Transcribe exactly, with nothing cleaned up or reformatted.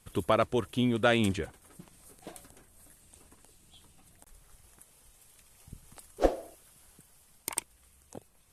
para porquinho da Índia.